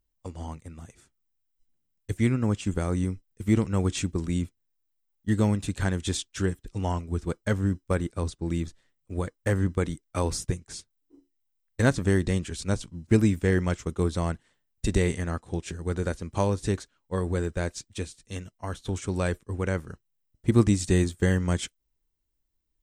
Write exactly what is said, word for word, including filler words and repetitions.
along in life. If you don't know what you value, if you don't know what you believe, you're going to kind of just drift along with what everybody else believes, what everybody else thinks. And that's very dangerous. And that's really very much what goes on today in our culture, whether that's in politics or whether that's just in our social life or whatever. People these days very much